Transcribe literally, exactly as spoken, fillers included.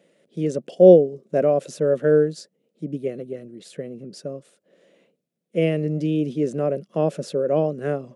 He is a Pole, that officer of hers, he began again, restraining himself. And indeed he is not an officer at all now.